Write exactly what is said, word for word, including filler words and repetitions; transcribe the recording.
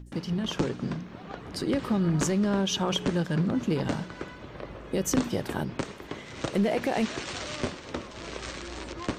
Bettina Schulten. Zu ihr kommen Sänger, Schauspielerinnen und Lehrer. Jetzt sind wir dran. In der Ecke ein...